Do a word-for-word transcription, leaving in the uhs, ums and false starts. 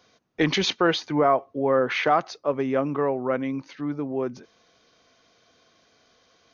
Interspersed throughout were shots of a young girl running through the woods.